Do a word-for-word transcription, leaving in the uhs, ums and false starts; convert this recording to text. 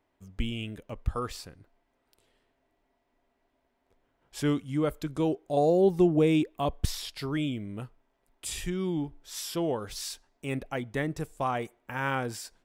of being a person. So you have to go all the way upstream to source and identify as